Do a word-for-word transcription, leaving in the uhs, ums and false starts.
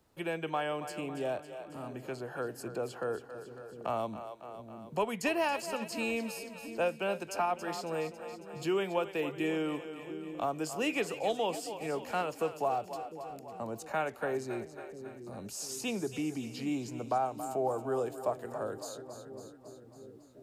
get into my own team yet um, because it hurts. It does hurt. Um, but we did have some teams that have been at the top recently doing what they do. Um, this league is almost, you know, kind of flip-flopped. Um, it's kind of crazy. Um, seeing the B B Gs in the bottom four really fucking hurts.